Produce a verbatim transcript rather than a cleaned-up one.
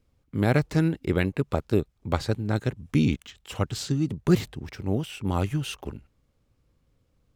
Marathon ایونٹہٕ پتہٕ بسنت نگر بیچ ژھۄٹہٕ سۭتۍ بٔرتھ وُچھن اوس مایوس کن۔